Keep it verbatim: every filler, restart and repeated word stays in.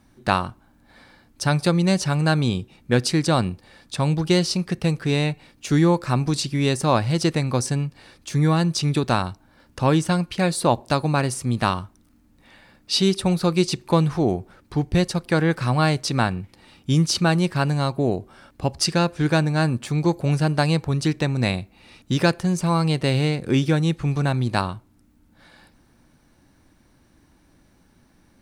있다. 장점인의 장남이 며칠 전 정부계 싱크탱크의 주요 간부 직위에서 해제된 것은 중요한 징조다. 더 이상 피할 수 없다고 말했습니다. 시 총석이 집권 후 부패 척결을 강화했지만 인치만이 가능하고 법치가 불가능한 중국 공산당의 본질 때문에 이 같은 상황에 대해 의견이 분분합니다.